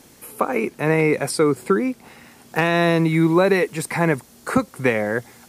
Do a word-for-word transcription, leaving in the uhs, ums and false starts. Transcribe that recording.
fight, N A S O three, and you let it just kind of cook there